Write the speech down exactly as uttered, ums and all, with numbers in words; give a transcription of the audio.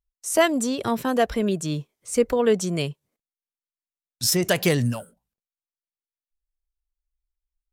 Samedi en fin d'après-midi, c'est pour le dîner. C'est à quel nom?